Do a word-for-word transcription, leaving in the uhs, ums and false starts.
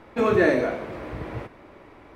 हो जाएगा।